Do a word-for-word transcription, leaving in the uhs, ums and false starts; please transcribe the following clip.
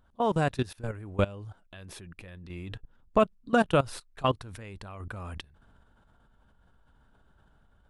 "All that is very well," answered Candide, "but let us cultivate our garden."